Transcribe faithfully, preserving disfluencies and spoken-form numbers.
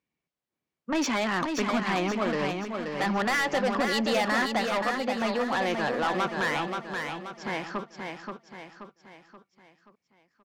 ไม่ใช่ค่ะเป็นคนไทยทั้งหมดเลยแต่หัวหน้าจะเป็นคนอินเดียนะแต่เขาก็ไม่ได้มายุ่งอะไรกับเรามากมายใช่เขาใช่เขาใช่เขาใช่เขาใช่เขาใช่เขา